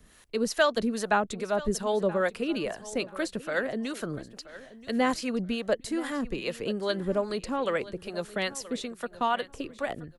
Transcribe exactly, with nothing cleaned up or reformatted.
It was felt that he was about to give up his hold over Acadia, Saint Christopher, and Newfoundland, and that he would be but too happy if England would only tolerate the King of France fishing for cod at Cape Breton.